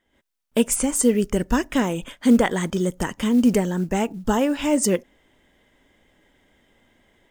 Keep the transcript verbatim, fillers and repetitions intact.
Aksesori terpakai hendaklah diletakkan di dalam beg biohazard